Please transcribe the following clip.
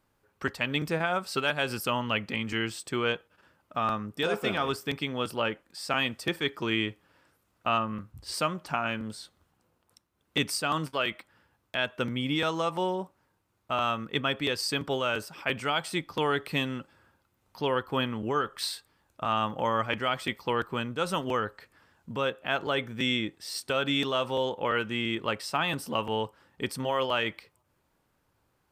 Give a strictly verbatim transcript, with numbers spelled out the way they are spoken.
pretending to have. So that has its own like dangers to it. Um, the other Definitely. thing I was thinking was like scientifically, um, sometimes it sounds like at the media level, um, it might be as simple as hydroxychloroquine chloroquine works, um, or hydroxychloroquine doesn't work. But at like the study level or the like science level, it's more like